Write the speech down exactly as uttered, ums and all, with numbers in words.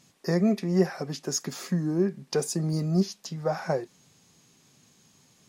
Irgendwie habe ich das Gefühl, dass sie mir nicht die Wahrheit.